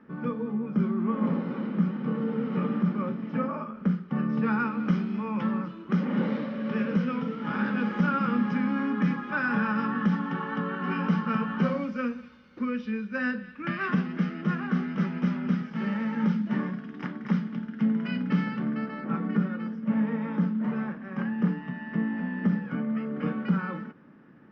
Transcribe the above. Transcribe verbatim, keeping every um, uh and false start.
Those are wrong. For joy and shout more. There's no finer song to be found when a closer pushes that ground.